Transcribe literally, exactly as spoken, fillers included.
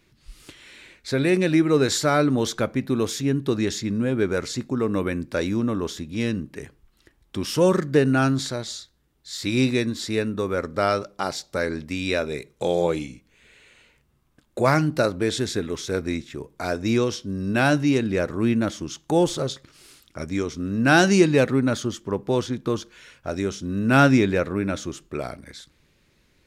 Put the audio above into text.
Se lee en el libro de Salmos, capítulo ciento diecinueve, versículo noventa y uno, lo siguiente: tus ordenanzas siguen siendo verdad hasta el día de hoy. ¿Cuántas veces se los he dicho? A Dios nadie le arruina sus cosas, a Dios nadie le arruina sus propósitos, a Dios nadie le arruina sus planes.